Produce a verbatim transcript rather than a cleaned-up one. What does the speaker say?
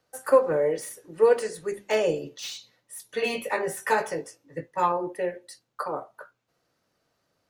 covers, rotted with age, split and scattered the powdered cork.